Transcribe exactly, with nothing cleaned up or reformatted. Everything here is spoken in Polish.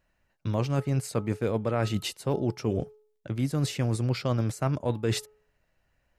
Można więc sobie wyobrazić, co uczuł, widząc się zmuszonym sam odbyć